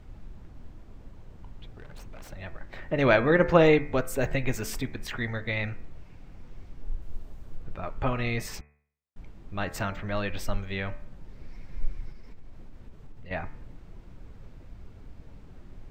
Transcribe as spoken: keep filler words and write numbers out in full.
It's the best thing ever. Anyway, we're gonna play what's I think is a stupid screamer game about ponies. Might sound familiar to some of you. Yeah.